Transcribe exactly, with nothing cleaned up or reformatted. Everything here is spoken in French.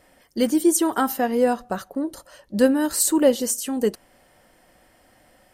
Les divisions inférieures, par contre, demeurent sous la gestion des